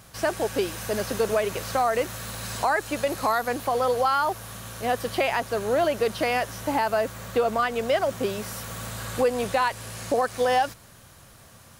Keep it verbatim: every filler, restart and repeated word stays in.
Simple piece, and it's a good way to get started. Or if you've been carving for a little while, you know, it's a, it's a really good chance to have a, do a monumental piece when you've got forklift.